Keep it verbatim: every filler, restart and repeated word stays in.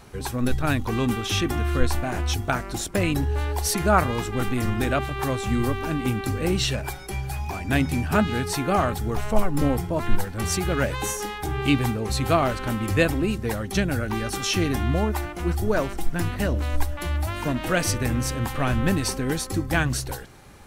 From the time Columbus shipped the first batch back to Spain, cigarros were being lit up across Europe and into Asia. By nineteen hundred, cigars were far more popular than cigarettes. Even though cigars can be deadly, they are generally associated more with wealth than health, from presidents and prime ministers to gangsters.